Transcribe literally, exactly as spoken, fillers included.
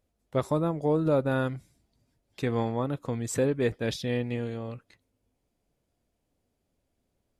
به خودم قول دادم که به عنوان کمیسر بهداشتی نیویورک